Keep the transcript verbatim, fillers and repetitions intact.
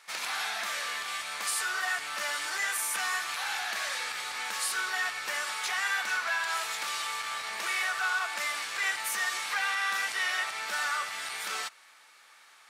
So let them listen, so let them gather round. We've all been bitten, branded, bound.